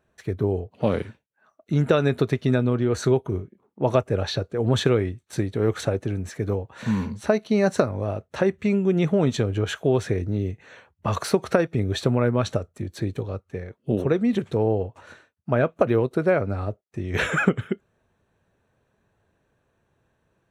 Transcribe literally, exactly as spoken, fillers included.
ですけど、はい。インターネット的なノリをすごく分かってらっしゃって面白いツイートをよくされてるんですけど、うん、最近やってたのがタイピング日本一の女子高生に爆速タイピングしてもらいましたっていうツイートがあって、これ見ると、まあ、やっぱ両手だよなっていう